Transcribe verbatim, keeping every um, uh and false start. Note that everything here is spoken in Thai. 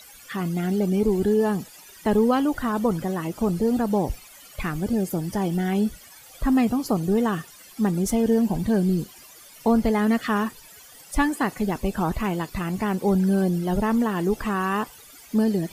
ขานนั้นเลยไม่รู้เรื่องแต่รู้ว่าลูกค้าบ่นกันหลายคนเรื่องระบบถามว่าเธอสนใจไหมทำไมต้องสนด้วยล่ะมันไม่ใช่เรื่องของเธอนี่โอนไปแล้วนะคะช่างศักดิ์ขยับไปขอถ่ายหลักฐานการโอนเงินแล้วร่ำลาลูกค้าเมื่อเหลือ